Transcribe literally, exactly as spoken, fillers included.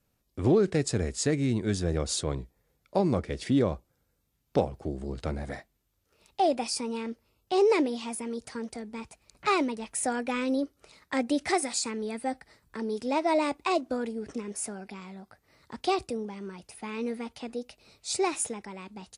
Volt egyszer egy szegény özvegyasszony, annak egy fia, Palkó volt a neve. Édesanyám, én nem éhezem itthon többet. Elmegyek szolgálni, addig haza sem jövök, amíg legalább egy borjút nem szolgálok. A kertünkben majd felnövekedik, s lesz legalább egy